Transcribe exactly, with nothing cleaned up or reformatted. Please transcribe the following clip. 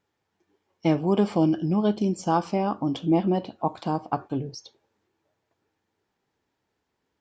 Er wurde von Nurettin Zafer und Mehmet Oktav abgelöst.